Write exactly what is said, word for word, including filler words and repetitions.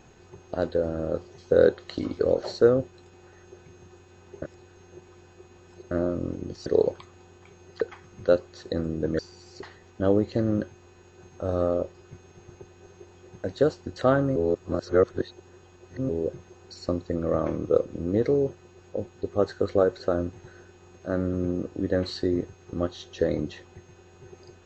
add a third key also, and so that in the middle. Now we can uh, adjust the timing or something around the middle of the particle's lifetime, and we don't see much change.